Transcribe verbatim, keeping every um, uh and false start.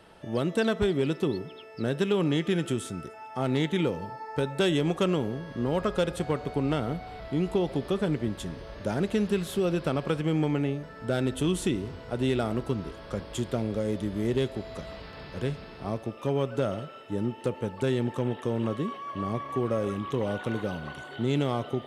వంతెనపై వెళుతూ నదిలో నీటిని చూసింది. ఆ నీటిలో పెద్ద ఎముకను నోట కరిచి పట్టుకున్న ఇంకో కుక్క కనిపించింది. దానికేం తెలుసు అది తన ప్రతిబింబమని? దాన్ని చూసి అది ఇలా అనుకుంది, ఖచ్చితంగా ఇది వేరే కుక్క. అరే, ఆ కుక్క వద్ద ఎంత పెద్ద ఎముక ముక్క ఉన్నది, నాకు కూడా ఎంతో ఆకలిగా ఉంది. నేను ఆ కుక్క